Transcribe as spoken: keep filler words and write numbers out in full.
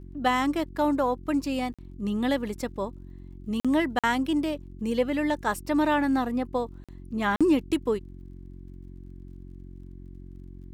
Bank account open ചെയ്യാൻ നിങ്ങളെ വിളിച്ചപ്പോ, നിങ്ങൾ ബാങ്കിൻറെ നിലവിലുള്ള കസ്റ്റമർ ആണെന്ന് അറിഞ്ഞപ്പോ ഞാൻ ഞെട്ടിപ്പോയി.